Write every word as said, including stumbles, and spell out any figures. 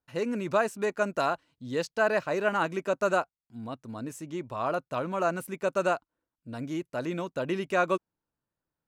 ಹೆಂಗ್ ನಿಭಾಯ್ಸ್ಬೇಕಂತ ಎಷ್ಟರೇ ಹೈರಾಣ ಆಗ್ಲಿಕತ್ತದ ಮತ್ ಮನಸ್ಸಿಗಿ ಭಾಳ ತಳ್ಮಳ್ ಅನಸ್ಲಿಕತ್ತದ, ನಂಗೀ ತಲಿನೋವ್ ತಡಿಲಿಕ್ಕೇ ಆಗಲ್ದು.